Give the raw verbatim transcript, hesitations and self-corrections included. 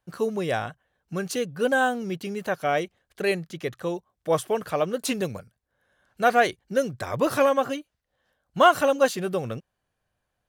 आंखौ मैया मोनसे गोनां मिटिंनि थाखाय ट्रेन टिकेटखौ पस्टप'न खालामनो थिनदोंमोन, नाथाय नों दाबो खालामाखै। मा खालामगासिनो दं नों?